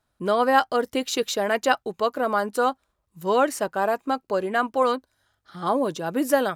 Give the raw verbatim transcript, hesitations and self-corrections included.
नव्या अर्थीक शिक्षणाच्या उपक्रमांचो व्हड सकारात्मक परिणाम पळोवन हांव अजापीत जालां.